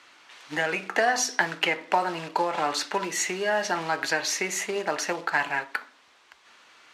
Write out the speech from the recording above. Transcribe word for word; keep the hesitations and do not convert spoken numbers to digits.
Delictes en què poden incórrer els policies en l'exercici del seu càrrec.